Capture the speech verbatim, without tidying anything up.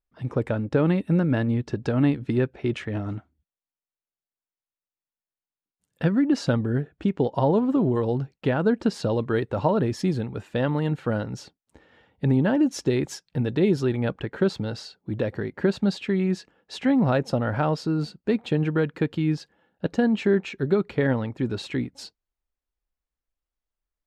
and click on Donate in the menu to donate via Patreon. Every December, people all over the world gather to celebrate the holiday season with family and friends. In the United States, in the days leading up to Christmas, we decorate Christmas trees, string lights on our houses, bake gingerbread cookies, attend church, or go caroling through the streets.